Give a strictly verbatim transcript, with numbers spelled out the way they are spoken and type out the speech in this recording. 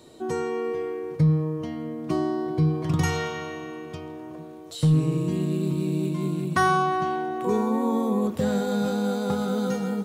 记不得